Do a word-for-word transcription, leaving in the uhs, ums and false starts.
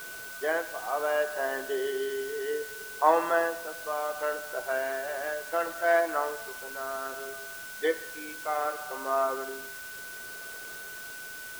जन भावै तैंदी औमै सबा गणत है गणत नौ सुख नाम व्यक्ति कार कमावणी